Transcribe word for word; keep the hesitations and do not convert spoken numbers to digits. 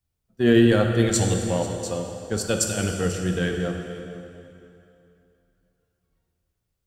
The uh, thing is on the twelfth itself, because that's the anniversary date, yeah.